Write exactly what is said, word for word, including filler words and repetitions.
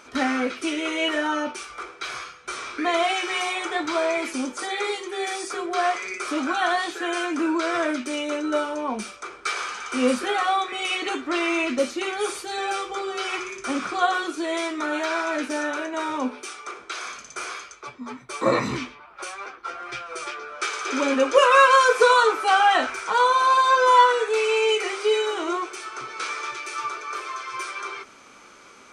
Pack it up. Maybe the place will take this away. So where should the world belong? You tell me to breathe, that you still believe. And closing my eyes, I know. When the world's on fire, all I need is you.